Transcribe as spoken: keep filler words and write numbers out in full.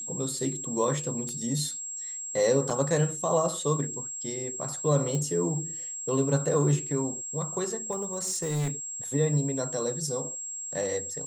como eu sei que tu gosta muito disso, é, eu tava querendo falar sobre, porque particularmente eu, eu lembro até hoje que eu, uma coisa é quando você vê anime na televisão, é, sei